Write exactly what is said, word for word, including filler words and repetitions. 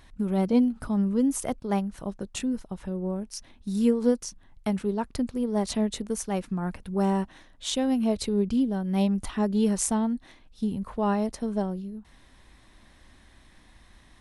Noureddin, convinced at length of the truth of her words, yielded and reluctantly led her to the slave market where, showing her to a dealer named Hagi Hassan, he inquired her value.